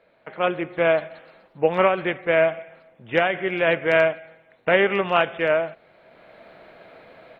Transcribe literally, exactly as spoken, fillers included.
చక్రాలు తిప్పా, బొంగరాలు తిప్పా, జాకీలు లేపా, టైర్లు మార్చా.